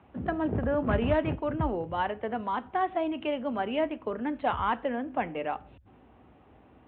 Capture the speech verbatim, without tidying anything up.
ಮಲ್ತದು ಮರ್ಯಾದೆ ಕೊರ್ನವು ಭಾರತದ ಮಾತಾ ಸೈನಿಕರಿಗೂ ಮರ್ಯಾದೆ ಕೊರ್ನಂಚ ಆತನೊಂದು ಪಂಡಿರ.